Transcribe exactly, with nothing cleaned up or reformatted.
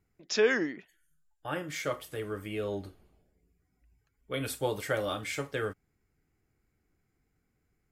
Two. I am shocked they revealed... We're going to spoil the trailer. I'm shocked they revealed